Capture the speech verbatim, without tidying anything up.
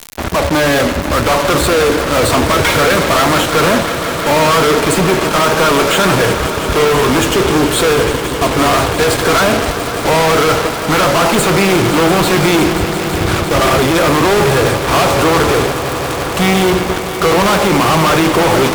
अपने डॉक्टर से संपर्क करें, परामर्श करें और किसी भी प्रकार का लक्षण है तो निश्चित रूप से अपना टेस्ट कराएं। और मेरा बाकी सभी लोगों से भी ये अनुरोध है हाथ जोड़ के कि कोरोना की महामारी को